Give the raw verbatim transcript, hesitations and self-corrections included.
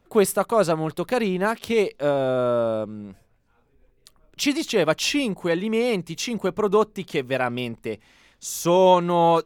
questa cosa molto carina che uh, ci diceva cinque alimenti, cinque prodotti che veramente sono